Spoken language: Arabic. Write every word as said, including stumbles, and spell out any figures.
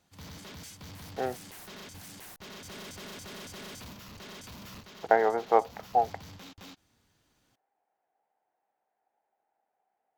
إمم. أيوه بالضبط، ممكن.